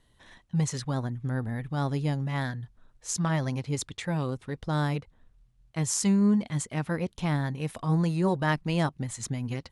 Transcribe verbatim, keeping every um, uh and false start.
Missus Welland murmured, while the young man, smiling at his betrothed, replied, "As soon as ever it can, if only you'll back me up, Missus Mingott."